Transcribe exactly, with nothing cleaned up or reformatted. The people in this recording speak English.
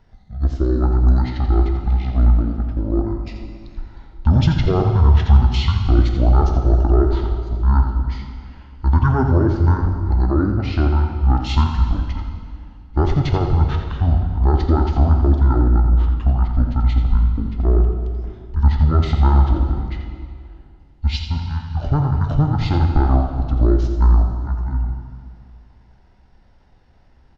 The following really stood out to me because it's really relevant to our audience. There was a time in the industry that seatbelts were an aftermarket option for vehicles. And then you had Ralph Nader, and then all of a sudden, you had safety built in. That's what's happening in Shikun, and that's why it's a very healthy element when Shikun is built into some vehicles at all. Because who wants to manage all that? It's the, you, you, couldn't, you couldn't have said it better with the Ralph Nader.